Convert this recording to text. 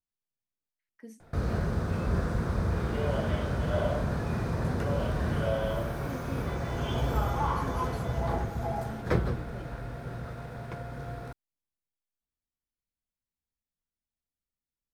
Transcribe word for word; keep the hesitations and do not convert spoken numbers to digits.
可是，对对，就是说那个会会